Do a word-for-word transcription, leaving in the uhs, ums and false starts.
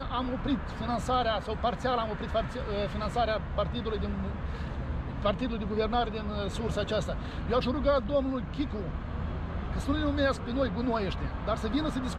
Am oprit finanțarea, sau parțial am oprit finanțarea partidului din partidul de guvernare din sursa aceasta. Eu aș ruga domnul Chicu, că să nu ne numesc pe noi gunoi ăștia, dar să vină să discutăm.